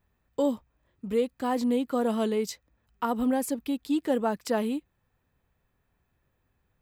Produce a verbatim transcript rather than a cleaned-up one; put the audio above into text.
ओह, brake काज नहि कऽ रहल अछि। आब हमरा सबकेँ की करबाक चाही?